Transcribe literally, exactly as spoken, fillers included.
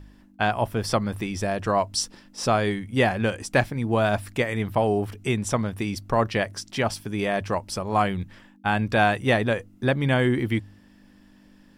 uh, off of some of these airdrops. So yeah, look, it's definitely worth getting involved in some of these projects just for the airdrops alone. And uh, yeah, look, let me know if you